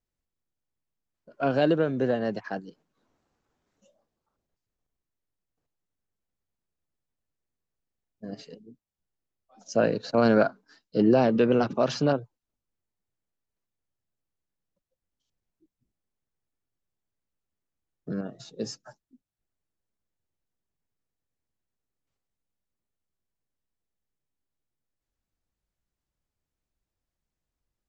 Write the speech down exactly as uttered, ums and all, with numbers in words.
غالبا بلا نادي حاليا. ماشي. طيب ثواني بقى. اللاعب ده بيلعب في أرسنال؟ ماشي اسأل.